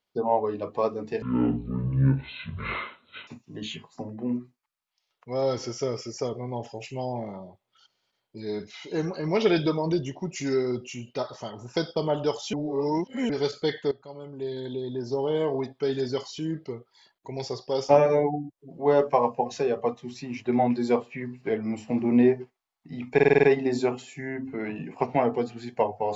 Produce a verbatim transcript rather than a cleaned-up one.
Vraiment, ouais, il n'a pas d'intérêt. Les chiffres sont bons. Ouais, c'est ça, c'est ça. Non, non, franchement. euh, et, et moi, et moi, j'allais te demander, du coup, tu, euh, tu t'as- enfin, vous faites pas mal d'heures sup ou euh, tu respectes quand même les, les, les horaires où ils te payent les heures sup? Comment ça se passe? Euh, ouais, par rapport à ça, il n'y a pas de souci. Je demande des heures sup, elles me sont données. Ils payent les heures sup. euh, Franchement, il n'y a pas de souci par rapport à ça.